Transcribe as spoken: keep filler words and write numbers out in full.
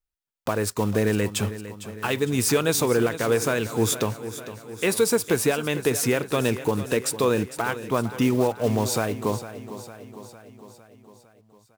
para esconder el hecho. Hay bendiciones sobre la cabeza del justo. Esto es especialmente cierto en el contexto del pacto antiguo o mosaico.